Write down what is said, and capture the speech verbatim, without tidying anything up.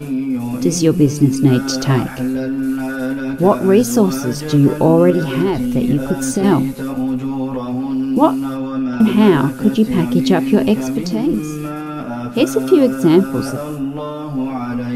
does your business need to take? What resources do you already have that you could sell? What and how could you package up your expertise? Here's a few examples of